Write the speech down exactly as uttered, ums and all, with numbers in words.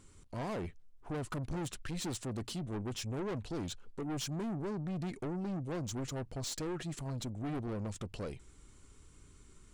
I, who have composed pieces for the keyboard which no one plays, but which may well be the only ones which our posterity finds agreeable enough to play.